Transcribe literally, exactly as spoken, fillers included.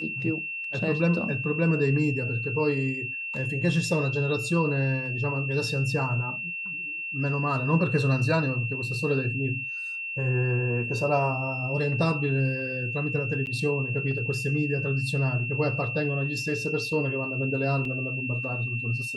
di più. È, certo. il problema, è il problema dei media, perché poi eh, finché ci sta una generazione, diciamo, anche adesso anziana, meno male, non perché sono anziani, ma perché questa storia deve finire, eh, che sarà orientabile tramite la televisione, capito? Questi media tradizionali, che poi appartengono agli stesse persone che vanno a prendere le armi e vanno a bombardare, sono le stesse